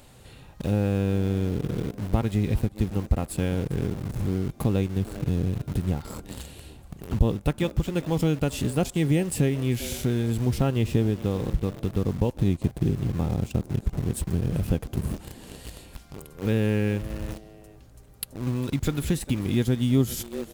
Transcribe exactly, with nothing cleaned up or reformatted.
bardziej efektywną pracę w kolejnych dniach. Bo taki odpoczynek może dać znacznie więcej niż zmuszanie siebie do, do, do, do roboty, kiedy nie ma żadnych, powiedzmy, efektów. I przede wszystkim, jeżeli już